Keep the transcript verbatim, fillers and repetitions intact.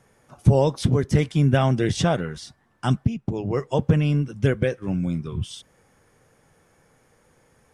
Folks were taking down their shutters, and people were opening their bedroom windows.